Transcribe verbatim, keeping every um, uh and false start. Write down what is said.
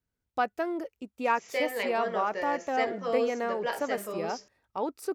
पतङ्ग् इत्याख्यस्य वाताट उड्डयन उत्सवस्य औत्सुक्यं